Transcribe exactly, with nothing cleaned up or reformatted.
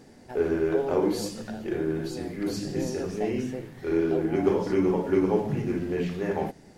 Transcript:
euh, a aussi, euh, s'est vu aussi décerner euh, le, grand, le, grand, le Grand Prix de l'imaginaire en